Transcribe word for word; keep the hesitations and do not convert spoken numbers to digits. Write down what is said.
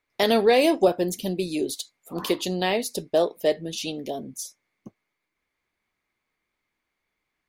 An array of weapons can be used, from kitchen knives to belt-fed machine guns.